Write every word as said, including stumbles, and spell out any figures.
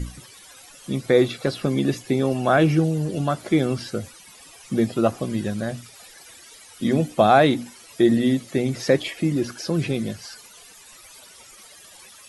impede que as famílias tenham mais de um, uma criança dentro da família, né? E um pai, ele tem sete filhas que são gêmeas.